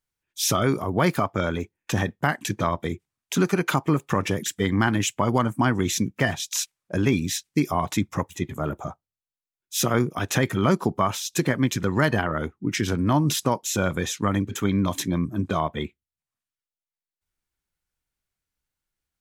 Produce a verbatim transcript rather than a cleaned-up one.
So I wake up early to head back to Derby to look at a couple of projects being managed by one of my recent guests, Elise, the arty property developer. So I take a local bus to get me to the Red Arrow, which is a non-stop service running between Nottingham and Derby.